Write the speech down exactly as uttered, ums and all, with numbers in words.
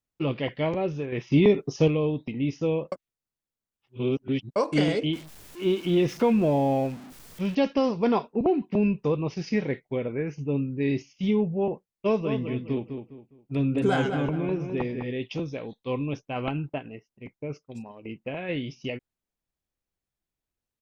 Lo que acabas de decir, solo utilizo Fush. Ok. Y, y, y, y es como, pues ya todo, bueno, hubo un punto, no sé si recuerdes, donde sí hubo todo en YouTube, donde las Claro. normas de derechos de autor no estaban tan estrictas como ahorita y sí